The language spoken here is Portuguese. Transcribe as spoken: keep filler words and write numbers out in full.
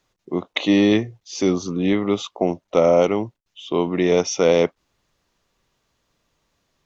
o que seus livros contaram sobre essa época.